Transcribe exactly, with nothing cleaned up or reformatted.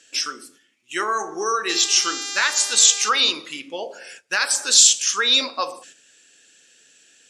truth. Your word is truth. That's the stream, people. That's the stream of